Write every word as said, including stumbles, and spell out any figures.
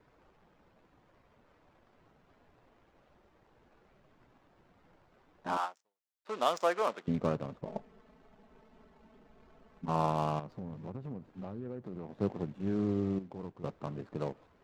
ああ、それ何歳ぐらいの時に行かれたんですか？ああ、そうなんだ。私もナビゲーターでそれこそじゅうご、ろくだったんですけど、